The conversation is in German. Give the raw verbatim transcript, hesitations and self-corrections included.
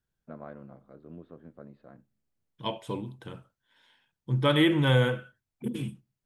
meiner Meinung nach. Also muss auf jeden Fall nicht sein. Absolut. Ja. Und dann eben, äh,